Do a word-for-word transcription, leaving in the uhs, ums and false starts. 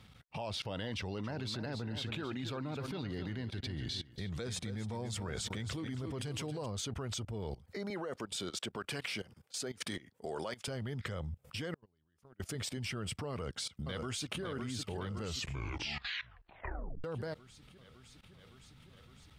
Haas Financial and Madison Avenue Securities are not affiliated entities. Investing involves risk, including the potential loss of principal. Any references to protection, safety, or lifetime income generally refer to fixed insurance products, never securities or investments. They're back.